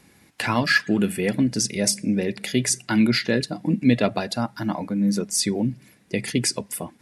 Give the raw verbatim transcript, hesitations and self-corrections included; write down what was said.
Karsch wurde während des Ersten Weltkriegs Angestellter und Mitarbeiter einer Organisation der Kriegsopfer.